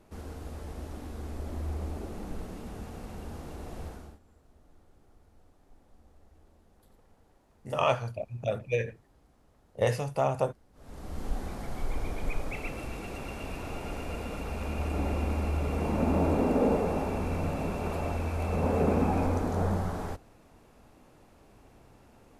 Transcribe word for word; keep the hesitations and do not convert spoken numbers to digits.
No, eso está bastante, eso está bastante.